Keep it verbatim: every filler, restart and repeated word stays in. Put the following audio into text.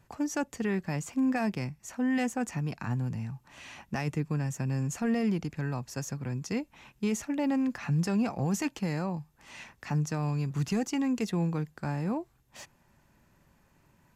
콘서트를 갈 생각에 설레서 잠이 안 오네요. 나이 들고 나서는 설렐 일이 별로 없어서 그런지 이 설레는 감정이 어색해요. 감정이 무뎌지는 게 좋은 걸까요?